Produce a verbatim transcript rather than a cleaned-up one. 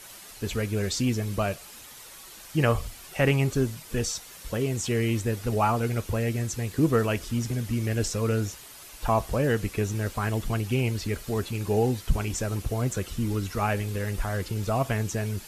this regular season. But, you know, heading into this play-in series that the Wild are going to play against Vancouver, like, he's going to be Minnesota's top player, because in their final twenty games, he had fourteen goals, twenty-seven points. Like, he was driving their entire team's offense. And